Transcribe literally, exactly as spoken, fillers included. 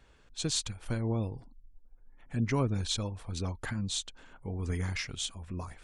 Sister, farewell. Enjoy thyself as thou canst over the ashes of life.